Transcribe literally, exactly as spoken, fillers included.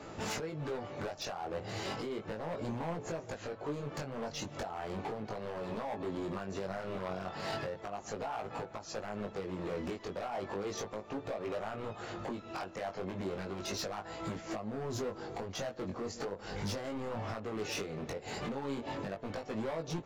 freddo glaciale, e però i Mozart frequentano la città, incontrano i nobili, mangeranno a eh, Palazzo d'Arco, passeranno per il ghetto ebraico e soprattutto arriveranno qui al Teatro di Vienna, dove ci sarà il famoso concerto di questo genio adolescente. Noi nella puntata di oggi